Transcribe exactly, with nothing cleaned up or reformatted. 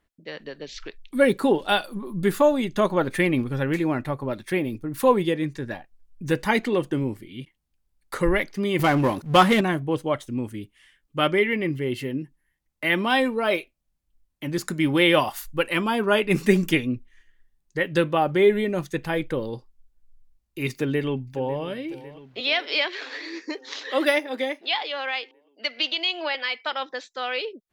the, the, the script. Very cool. Uh, before we talk about the training, because I really want to talk about the training, but before we get into that, the title of the movie, correct me if I'm wrong. Bahe and I have both watched the movie, Barbarian Invasion. Am I right, and this could be way off, but am I right in thinking that the barbarian of the title is the little boy? The little boy? Yep, yep. okay, okay. Yeah, you're right. The beginning, when I thought of the story,